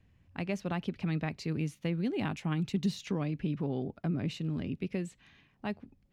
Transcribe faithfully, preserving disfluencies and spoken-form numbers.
I guess what I keep coming back to is they really are trying to destroy people emotionally because, like,